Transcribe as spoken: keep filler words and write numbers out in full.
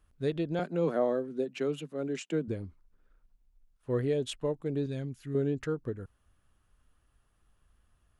They did not know, however, that Joseph understood them, for he had spoken to them through an interpreter.